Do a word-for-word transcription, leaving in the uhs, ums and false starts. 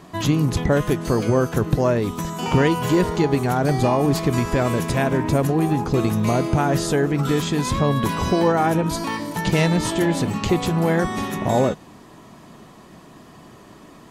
Jeans perfect for work or play. Great gift-giving items always can be found at Tattered Tumbleweed, including mud pie, serving dishes, home decor items, canisters, and kitchenware, all at